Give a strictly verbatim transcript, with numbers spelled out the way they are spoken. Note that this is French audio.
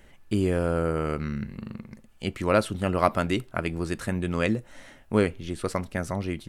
Et, euh, et puis voilà, soutenir le rap indé avec vos étrennes de Noël. Ouais, j'ai soixante-quinze ans, j'ai utilisé